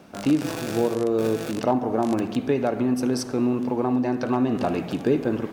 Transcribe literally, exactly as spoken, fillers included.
Vor intra în programul echipei, dar bineînțeles că nu în programul de antrenament al echipei, pentru